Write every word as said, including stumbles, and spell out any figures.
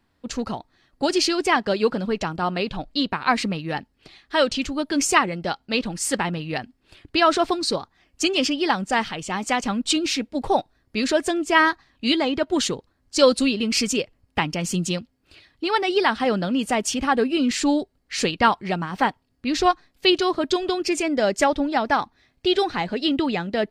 出口，国际石油价格有可能会涨到每桶一百二十美元，还有提出个更吓人的每桶四百美元。不要说封锁，仅仅是伊朗在海峡加强军事布控，比如说增加鱼雷的部署，就足以令世界胆战心惊。另外呢，伊朗还有能力在其他的运输水道惹麻烦，比如说非洲和中东之间的交通要道、地中海和印度洋的